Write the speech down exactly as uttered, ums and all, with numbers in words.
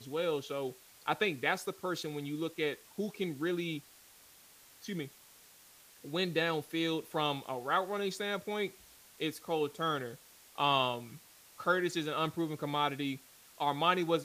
as well. So I think that's the person when you look at who can really, excuse me, win downfield from a route running standpoint, it's Cole Turner. Um, Curtis is an unproven commodity. Armani was